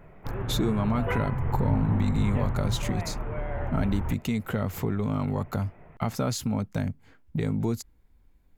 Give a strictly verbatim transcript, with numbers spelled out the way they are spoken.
So mama crab come begin waka straight, and the pikin crab follow am waka. After small time, dem both